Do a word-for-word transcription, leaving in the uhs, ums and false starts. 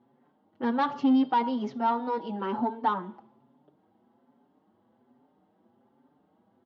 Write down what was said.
Lemak Cili Padi is well known in my hometown.